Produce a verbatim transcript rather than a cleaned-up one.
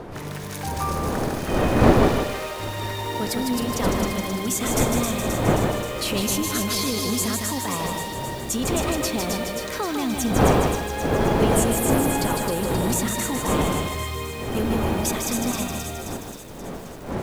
我终于找到我的无暇真爱，全新庞氏无瑕透白，极退暗沉，透亮净白，为丝丝找回无瑕透白，拥有无瑕真爱。